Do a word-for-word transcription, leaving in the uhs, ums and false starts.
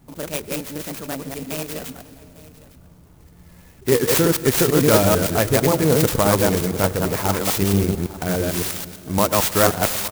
Yeah, it, sort, it certainly does. I think one thing that surprised me is the fact that we haven't seen as much stress